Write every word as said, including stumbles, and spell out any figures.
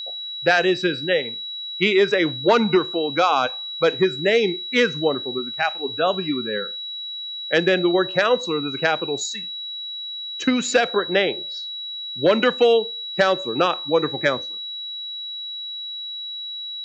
That is his name. He is a wonderful God, but his name is wonderful. There's a capital W there. And then the word Counselor, there's a capital C. Two separate names. Wonderful Counselor, not Wonderful Counselor.